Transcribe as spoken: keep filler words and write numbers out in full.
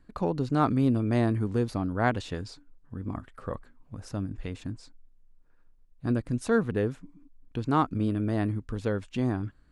Nicole does not mean a man who lives on radishes, remarked Crook with some impatience. And a conservative does not mean a man who preserves jam.